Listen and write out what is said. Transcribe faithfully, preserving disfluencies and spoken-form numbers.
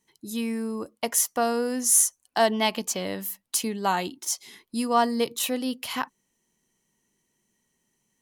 you expose a negative to light, you are literally cap-